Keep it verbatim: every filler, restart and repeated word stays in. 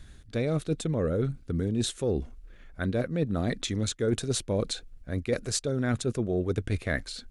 Day after tomorrow the moon is full, and at midnight you must go to the spot and get the stone out of the wall with a pickaxe.